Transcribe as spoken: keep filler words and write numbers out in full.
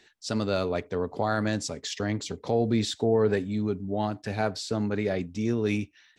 some of the, like the requirements, like strengths or Kolbe score that you would want to have somebody ideally